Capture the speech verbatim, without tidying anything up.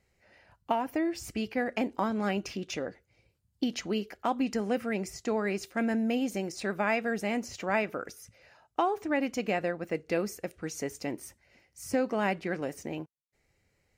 Author, speaker, and online teacher. Each week, I'll be delivering stories from amazing survivors and strivers, all threaded together with a dose of persistence. So glad you're listening.